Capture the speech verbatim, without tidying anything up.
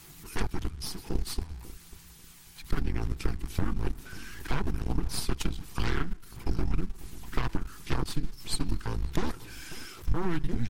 with evidence also, depending on the type of thermite. Common elements such as iron, aluminum, copper, calcium, silicon, but more unusual